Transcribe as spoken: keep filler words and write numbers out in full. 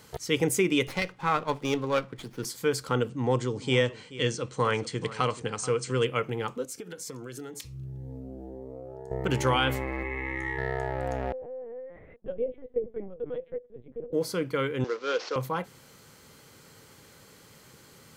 So you can see the attack part of the envelope, which is this first kind of module here, is applying to the cutoff now. So it's really opening up. Let's give it some resonance. Bit of drive. Now the interesting thing with the Matrix is you can also go in reverse. So if I